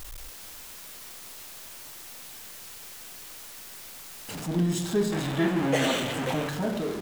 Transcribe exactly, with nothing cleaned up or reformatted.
Pour illustrer ces idées de manière un peu plus concrète,